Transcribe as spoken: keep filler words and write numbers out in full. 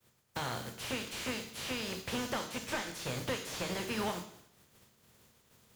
呃去去去拼斗去赚钱，对钱的欲望